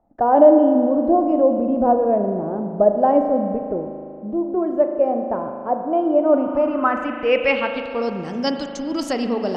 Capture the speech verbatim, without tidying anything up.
ಕಾರಲ್ಲಿ ಮುರಿದೋಗಿರೋ ಬಿಡಿ ಭಾಗಗಳನ್ನು ಬದಲಾಯಿಸೋದು ಬಿಟ್ಟು ದುಡ್ಡು ಉಳ್ಸಕ್ಕೆ ಅಂತ ಅದನ್ನೇ ಏನೋ ರಿಪೇರಿ ಮಾಡಿಸಿ ತೇಪೆ ಹಾಕಿಟ್ಕೊಳ್ಳೋದು ನನಗಂತೂ ಚೂರು ಸರಿ ಹೋಗಲ್ಲ.